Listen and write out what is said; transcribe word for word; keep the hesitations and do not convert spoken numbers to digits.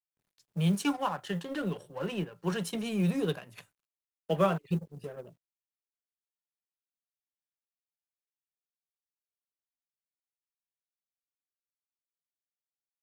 年轻化是真正有活力的，不是千篇一律的感觉。我不知道你是怎么觉得的？